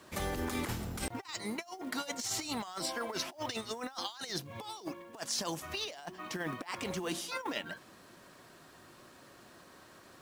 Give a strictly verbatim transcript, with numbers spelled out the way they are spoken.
That no-good sea monster was holding Una on his boat, but Sophia turned back into a human.